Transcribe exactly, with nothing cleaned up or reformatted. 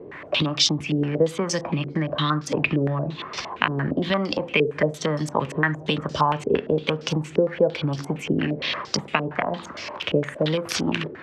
connection to you. This is a connection they can't ignore. Um, even if there's distance or time spent apart, it, it, they can still feel connected to you despite that. Okay, so let's see.